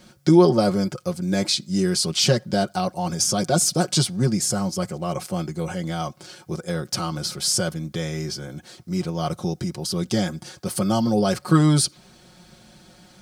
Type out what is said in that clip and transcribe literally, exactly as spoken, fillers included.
through eleventh of next year. So check that out on his site. That's that just really sounds like a lot of fun to go hang out with Eric Thomas for seven days and meet a lot of cool people. So again, the Phenomenal Life Cruise.